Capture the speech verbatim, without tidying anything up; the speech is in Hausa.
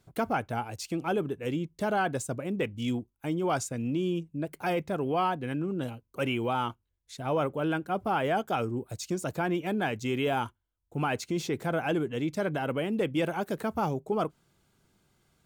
kafa ta a cikin alif ɗari tara da saba'in da biyu, an yi wasanni na ƙayatarwa da na nuna ƙwarewa. Sha'awar ƙwallon ƙafa ya ƙaru a cikin tsakanin 'yan Najeriya, kuma a cikin shekarar alif ɗari tara da arba'in da biyar aka kafa hukumar